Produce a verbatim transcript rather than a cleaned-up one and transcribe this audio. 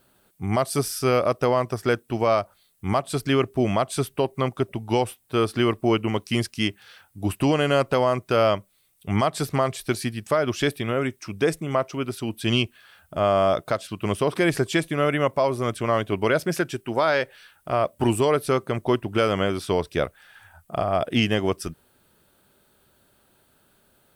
матч с Аталанта след това, матч с Ливърпул, матч с Тотнъм като гост, с Ливърпул е домакински, гостуване на Аталанта, матч с Манчестър Сити. Това е до шести ноември. Чудесни матчове да се оцени а, качеството на Солскияр и след шести ноември има пауза за националните отбори. Аз мисля, че това е а, прозореца, към който гледаме за Солскияр а, и неговата съд.